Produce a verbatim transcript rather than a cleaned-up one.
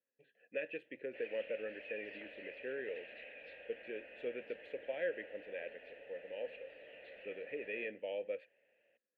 not just because they want better understanding of the use of materials, but to, so that the supplier becomes an advocate for them also. So that, hey, they involve us